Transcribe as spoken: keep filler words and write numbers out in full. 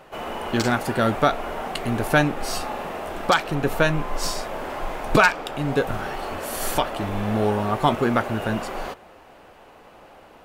you're going to have to go back in defence, back in defence, back in de- oh, you fucking moron. I can't put him back in defence.